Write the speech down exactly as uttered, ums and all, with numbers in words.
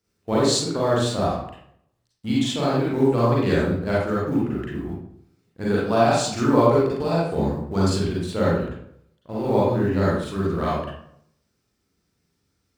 Twice the car stopped. Each time it moved on again after a hoot or two, and at last drew up at the platform whence it had started, although a hundred yards further out.